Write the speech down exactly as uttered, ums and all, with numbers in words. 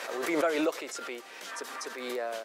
We've been very lucky to be, to, to be uh,